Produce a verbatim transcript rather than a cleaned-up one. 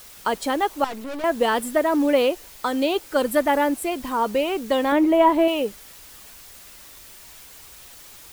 अचानक वाढलेल्या व्याजदरामुळे अनेक कर्जदारांचे धाबे दणाणले आहे.